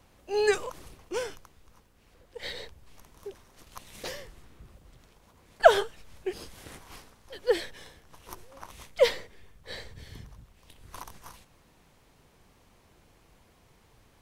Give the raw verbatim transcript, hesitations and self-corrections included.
No. God.